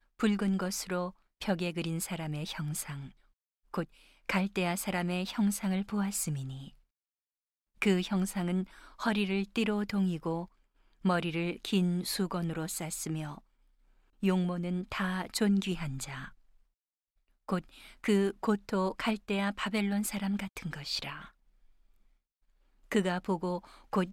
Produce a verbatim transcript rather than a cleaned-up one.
붉은 것으로 벽에 그린 사람의 형상, 곧 갈대아 사람의 형상을 보았음이니 그 형상은 허리를 띠로 동이고 머리를 긴 수건으로 쌌으며 용모는 다 존귀한 자, 곧 그 고토 갈대아 바벨론 사람 같은 것이라. 그가 보고 곧